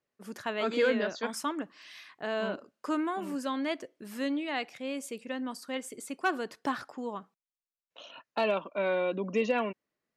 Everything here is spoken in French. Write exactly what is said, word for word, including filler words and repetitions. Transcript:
vous travaillez okay, ouais, euh, ensemble. Euh, mmh. Comment mmh. vous en êtes venu à créer ces culottes menstruelles ? c'est, c'est quoi votre parcours ? Alors, euh, donc déjà, on